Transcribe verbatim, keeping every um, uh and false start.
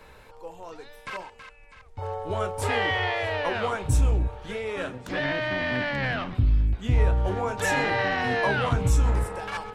Alcoholic funk. One, two, a one, two, yeah. Yeah, yeah, a one, two, a one, two.